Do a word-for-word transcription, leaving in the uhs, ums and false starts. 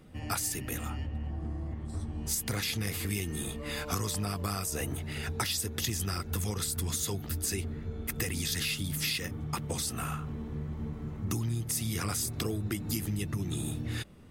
Asi byla. Strašné chvění, hrozná bázeň, až se přizná tvorstvo soudci, který řeší vše a pozná. Dunící hlas trouby divně duní,